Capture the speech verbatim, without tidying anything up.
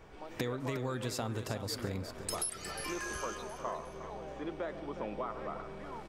They were they were just on the title screen. Here's the purchase car. Send it back to us on Wi-Fi.